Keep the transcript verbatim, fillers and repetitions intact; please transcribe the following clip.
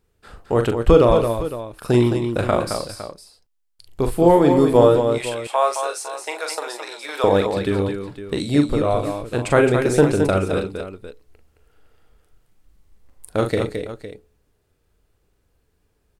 or to put off cleaning the house. Before we move on, you should pause this and think of something that you don't like to do, that you put off, and try to make a sentence out of it. Okay, okay, okay.